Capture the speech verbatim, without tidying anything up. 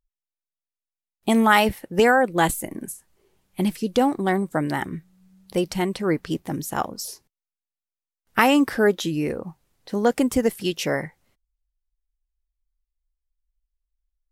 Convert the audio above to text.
In life, there are lessons, and if you don't learn from them, they tend to repeat themselves. I encourage you to look into the future